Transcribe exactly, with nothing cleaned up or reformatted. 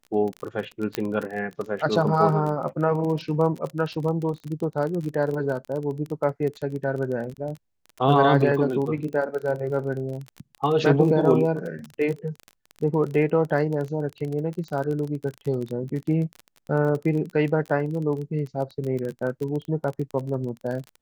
वो professional singer हैं, professional अच्छा हाँ कंपोजर हाँ, हैं। अपना वो शुभम, अपना शुभम दोस्त भी तो था जो गिटार बजाता है, वो भी तो काफी अच्छा गिटार बजाएगा। हाँ अगर हाँ, आ बिल्कुल जाएगा तो वो भी बिल्कुल। गिटार बजा लेगा बढ़िया। हाँ, मैं तो शुभम कह को रहा हूँ बोल। यार, डेट, देखो डेट और टाइम ऐसा रखेंगे ना कि सारे लोग इकट्ठे हो जाएं, क्योंकि अ, फिर कई बार टाइम ना लोगों के हिसाब से नहीं रहता है, तो वो उसमें काफी प्रॉब्लम होता है।